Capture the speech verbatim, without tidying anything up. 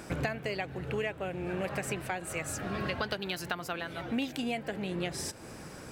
Importante de la cultura con nuestras infancias. ¿De cuántos niños estamos hablando? mil quinientos niños.